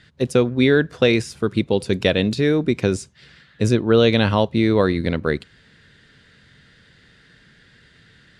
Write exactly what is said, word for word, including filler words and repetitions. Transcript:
It's a weird place for people to get into because is it really going to help you? Or are you going to break